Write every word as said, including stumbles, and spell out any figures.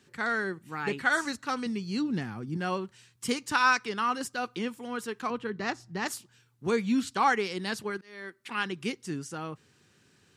curve. Right. The curve is coming to you now. You know, TikTok and all this stuff, influencer culture, that's that's where you started, and that's where they're trying to get to. So